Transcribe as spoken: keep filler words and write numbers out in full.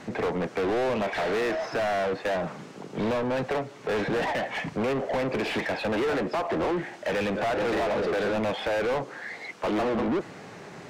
Entró, me pegó en la cabeza, o sea, no, no entró. Es, no encuentro explicaciones. Y era el empate, ¿no? Era el empate, el balón era uno cero.